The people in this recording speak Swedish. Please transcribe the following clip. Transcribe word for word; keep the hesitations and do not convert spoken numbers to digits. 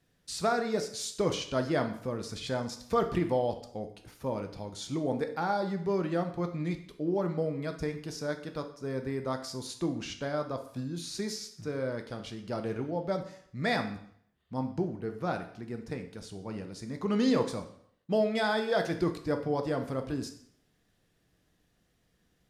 Sveriges största jämförelsetjänst för privat- och företagslån. Det är ju början på ett nytt år. Många tänker säkert att det är dags att storstäda fysiskt, kanske i garderoben. Men man borde verkligen tänka så vad gäller sin ekonomi också. Många är ju jäkligt duktiga på att jämföra pris.